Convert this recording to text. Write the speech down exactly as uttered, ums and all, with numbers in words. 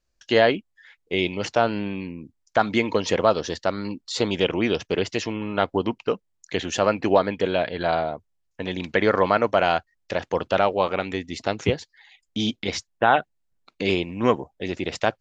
que hay eh, no están tan bien conservados, están semiderruidos, pero este es un acueducto que se usaba antiguamente en la, en la- en el Imperio Romano para transportar agua a grandes distancias y está eh, nuevo, es decir, está